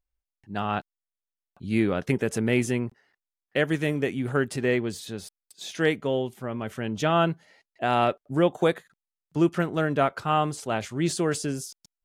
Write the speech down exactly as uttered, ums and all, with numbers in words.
not you. I think that's amazing. Everything that you heard today was just straight gold from my friend John. Uh, real quick, blueprint learn dot com slash resources.